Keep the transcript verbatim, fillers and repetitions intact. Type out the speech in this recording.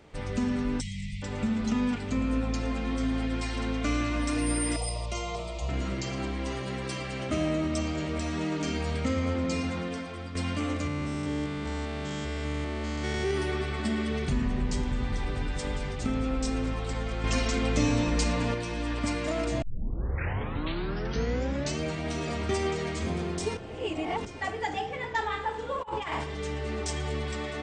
तभी तो देखे ना तमाशा शुरू हो गया है।